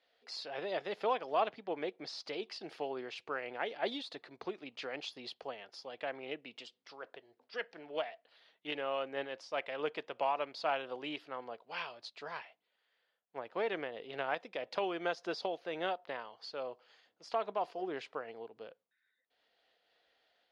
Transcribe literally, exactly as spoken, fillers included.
I, th- I feel like a lot of people make mistakes in foliar spraying. I, I used to completely drench these plants. Like, I mean, it'd be just dripping, dripping wet, you know, and then it's like I look at the bottom side of the leaf and I'm like, wow, it's dry. I'm like, wait a minute, you know, I think I totally messed this whole thing up now. So let's talk about foliar spraying a little bit.